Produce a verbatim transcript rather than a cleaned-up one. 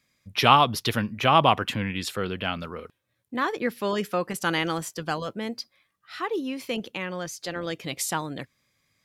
jobs, different job opportunities further down the road. Now that you're fully focused on analyst development, how do you think analysts generally can excel in their